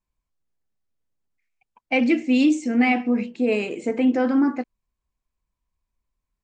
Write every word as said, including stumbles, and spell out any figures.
É difícil, né? Porque você tem toda uma